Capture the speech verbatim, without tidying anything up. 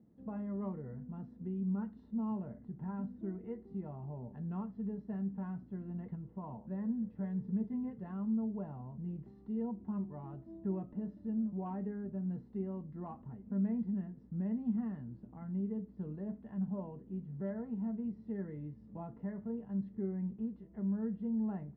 by a rotor must be much smaller to pass through its yaw hole and not to descend faster than it can fall. Then, transmitting it down the well needs steel pump rods to a piston wider than the steel drop pipe. For maintenance, many hands are needed to lift and hold each very heavy series while carefully unscrewing each emerging length